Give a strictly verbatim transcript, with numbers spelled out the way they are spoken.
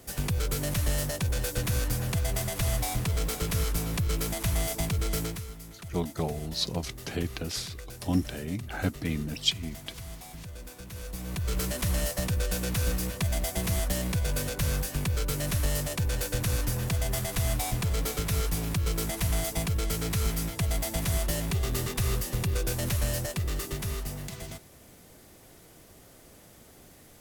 The goals of Tetis Ponte have been achieved.